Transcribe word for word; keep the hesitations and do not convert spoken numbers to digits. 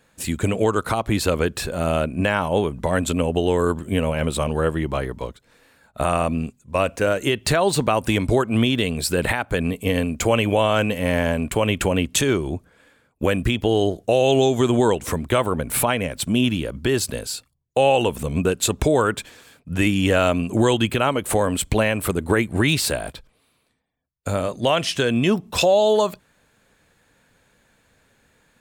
You can order copies of it uh, now at Barnes and Noble or, you know, Amazon, wherever you buy your books. Um, but uh, it tells about the important meetings that happen in twenty-one and twenty twenty-two when people all over the world, from government, finance, media, business, all of them that support the um, World Economic Forum's plan for the Great Reset, uh, launched a new call of